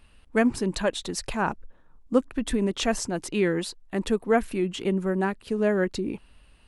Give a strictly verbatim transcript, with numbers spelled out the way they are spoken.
Remsen touched his cap, looked between the chestnut's ears, and took refuge in vernacularity.